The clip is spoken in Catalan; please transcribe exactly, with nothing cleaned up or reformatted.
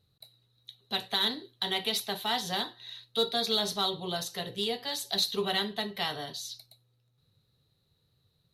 Per tant, en aquesta fase, totes les vàlvules cardíaques es trobaran tancades.